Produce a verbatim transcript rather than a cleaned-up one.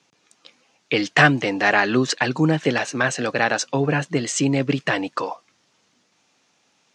El tándem dará a luz algunas de las más logradas obras del cine británico.